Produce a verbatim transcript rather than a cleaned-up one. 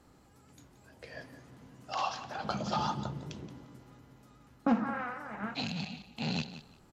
Okay. Oh, I've got that.